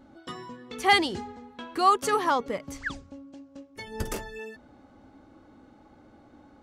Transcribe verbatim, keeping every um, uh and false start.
Tenny, go to help it.